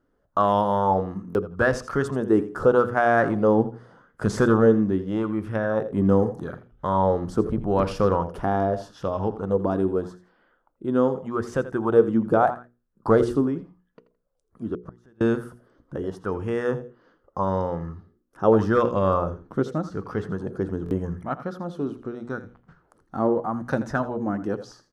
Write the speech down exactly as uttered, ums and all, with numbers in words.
Um, the best Christmas they could have had, you know, considering the year we've had, you know. Yeah. Um, so people are short on cash. So I hope that nobody was, you know, you accepted whatever you got gracefully. You was appreciative that you're still here. Um, how was your uh Christmas? Your Christmas and Christmas weekend? My Christmas was pretty good. I, I'm content with my gifts.